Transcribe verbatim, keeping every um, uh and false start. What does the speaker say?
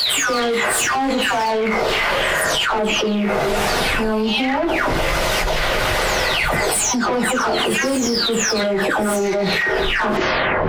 there's other side of the room here. And also got the really beautiful storage along this.